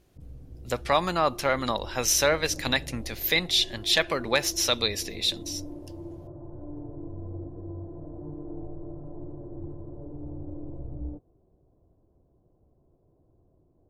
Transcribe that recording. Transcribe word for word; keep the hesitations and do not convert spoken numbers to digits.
The Promenade Terminal has service connecting to Finch and Sheppard West subway stations.